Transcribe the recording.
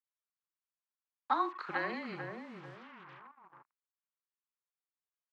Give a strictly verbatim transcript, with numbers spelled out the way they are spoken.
아 그래?